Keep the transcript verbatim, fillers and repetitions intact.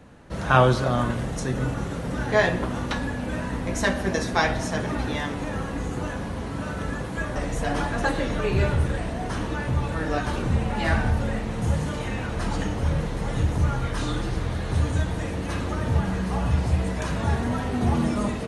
How's um, sleeping? Good. Except for this five to seven p m So that's actually pretty good. We're lucky. Yeah.